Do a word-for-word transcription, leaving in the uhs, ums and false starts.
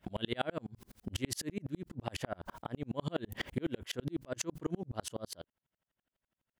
मल्याळम, जेसरी द्वीप भाशा आनी महल ह्यो लक्षद्वीपाच्यो प्रमुख भासो आसात.